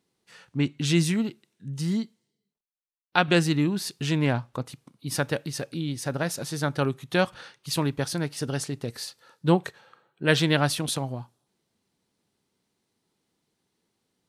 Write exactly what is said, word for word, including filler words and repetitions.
Mais Jésus dit à Basileus Généa, quand il, il, il, il s'adresse à ses interlocuteurs, qui sont les personnes à qui s'adressent les textes. Donc, la génération sans roi.